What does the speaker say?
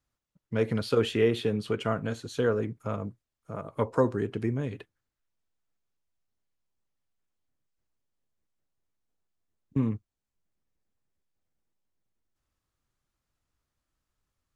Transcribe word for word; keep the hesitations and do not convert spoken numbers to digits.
making associations which aren't necessarily um, uh, appropriate to be made. Hmm.